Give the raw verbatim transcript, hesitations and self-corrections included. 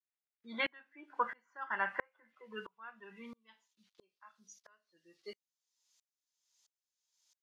Il est depuis professeur à la faculté de droit de l'université Aristote de Thessalonique.